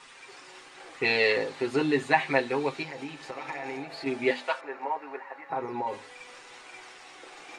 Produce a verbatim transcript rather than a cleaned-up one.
في في ظل الزحمه اللي هو فيها دي بصراحه، يعني نفسي بيشتاق للماضي والحديث عن الماضي.